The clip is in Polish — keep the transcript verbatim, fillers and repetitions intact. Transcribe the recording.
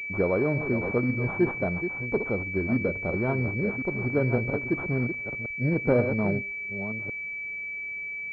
działający i solidny system, podczas gdy libertarianizm jest pod względem praktycznym niepewną